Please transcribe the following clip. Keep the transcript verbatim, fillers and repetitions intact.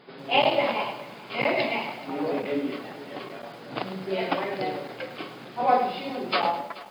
Abraham. Abraham. How about the shoes?